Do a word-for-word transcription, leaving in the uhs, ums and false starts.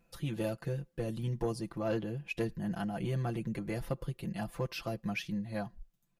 Triwerke Berlin-Borsigwalde stellten in einer ehemaligen Gewehrfabrik in Erfurt Schreibmaschinen her.